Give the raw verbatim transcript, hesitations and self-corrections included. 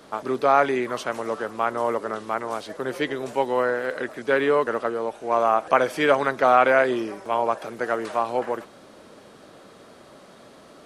brutal y no sabemos lo que es mano, lo que no es mano, así que unifiquen un poco el criterio. Creo que ha habido dos jugadas parecidas, una en cada área y vamos bastante cabizbajo porque